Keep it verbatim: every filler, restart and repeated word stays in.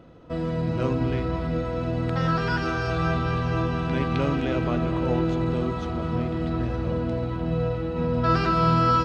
lonely, made lonelier by the calls of those who have made it their home.